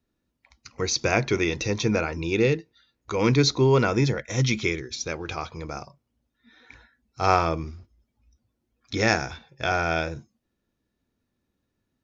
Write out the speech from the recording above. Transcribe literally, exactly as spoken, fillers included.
respect or the attention that I needed going to school. Now, these are educators that we're talking about. Um, yeah. Uh,